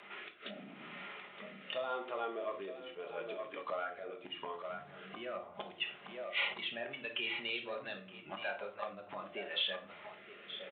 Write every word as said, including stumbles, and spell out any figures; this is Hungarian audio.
Talán, talán azért is, mert hogy a kalákának is van kalák. Ja, úgy. Ja. És mert mind a két név az nem két, tehát az annak van szélesebb